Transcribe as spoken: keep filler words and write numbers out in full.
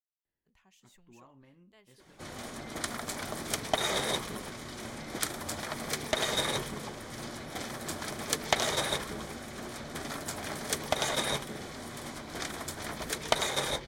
他是凶手，但是